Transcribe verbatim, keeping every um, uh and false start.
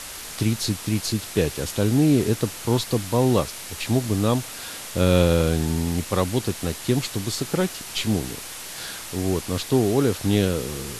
тридцать — тридцать пять. Остальные это просто балласт. Почему бы нам э, не поработать над тем, чтобы сократить? Почему нет? Вот, на что Олев мне